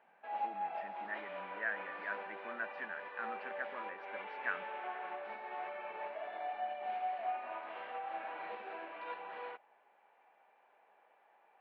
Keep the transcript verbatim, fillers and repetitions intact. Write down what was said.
Come centinaia di migliaia di altri connazionali hanno cercato all'estero scampo.